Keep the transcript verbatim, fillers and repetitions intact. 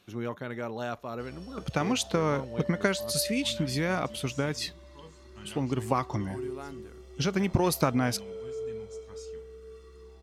Потому что, вот мне кажется, Switch нельзя обсуждать, условно говоря, в вакууме. Потому что это не просто одна из